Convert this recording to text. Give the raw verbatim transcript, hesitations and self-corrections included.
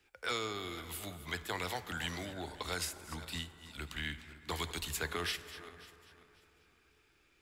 Euh, vous mettez en avant que l'humour reste l'outil le plus dans votre petite sacoche.